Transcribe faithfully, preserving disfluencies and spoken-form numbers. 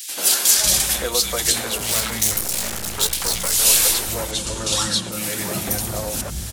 It looks like it's just flamming. It looks like it's flamming overlays, but maybe they can't tell.